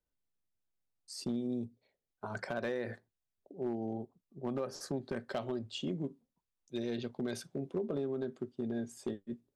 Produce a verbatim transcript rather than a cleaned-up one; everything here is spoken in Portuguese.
Sim, ah, cara, é. O, quando o assunto é carro antigo, é, já começa com um problema, né? Porque, né, você